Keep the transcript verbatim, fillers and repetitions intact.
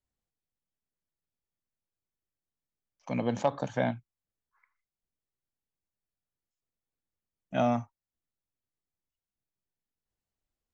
كنا بنفكر فعلا. اه.